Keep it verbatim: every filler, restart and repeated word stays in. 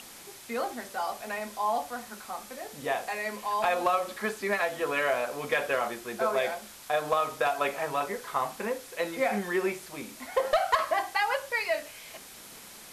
feeling herself, and I am all for her confidence. Yes. And I am all I loved Christina Aguilera. We'll get there, obviously, but, oh, like, yeah. I loved that, like, I love your confidence, and you yeah. seem really sweet.